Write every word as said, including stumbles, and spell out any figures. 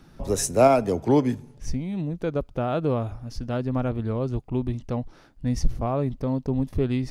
Da cidade, ao clube? Sim, muito adaptado, a, a cidade é maravilhosa, o clube então nem se fala, então eu estou muito feliz